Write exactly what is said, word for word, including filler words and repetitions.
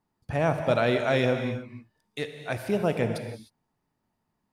path, but I I am it, I feel like I'm